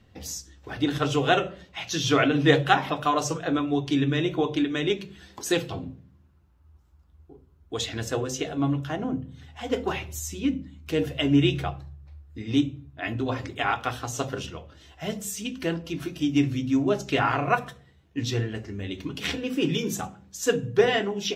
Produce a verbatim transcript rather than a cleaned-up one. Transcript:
بس وحدين خرجوا غير احتجوا على اللقاح، لقاو راسهم امام وكيل الملك، وكيل الملك صيفطهم. واش حنا سواسيه امام القانون؟ هذاك واحد السيد كان في امريكا اللي عنده واحد الاعاقه خاصه في رجله، هذا السيد كان كيف كيدير فيديوهات كيعرق لجلاله الملك، ما كيخلي فيه لينسا، سبان وشي